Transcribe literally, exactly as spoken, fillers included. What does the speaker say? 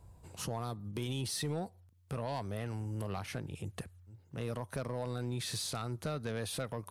suona benissimo, però a me non, non lascia niente. Il rock and roll anni sessanta deve essere qualcosa